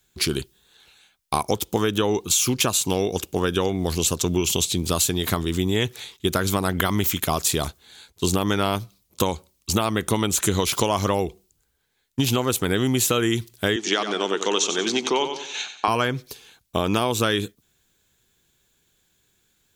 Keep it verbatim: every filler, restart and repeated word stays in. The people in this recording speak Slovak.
učili. A odpoveďou, súčasnou odpoveďou, možno sa to v budúcnosti zase niekam vyvinie, je tzv. Gamifikácia. To znamená to známe Komenského škola hrou. Nič nové sme nevymysleli, hej, žiadne nové koleso nevzniklo, ale naozaj